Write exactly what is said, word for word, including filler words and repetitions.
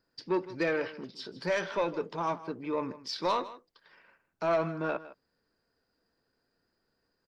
book Derech Mitzvotecha, the path of your mitzvah. Um,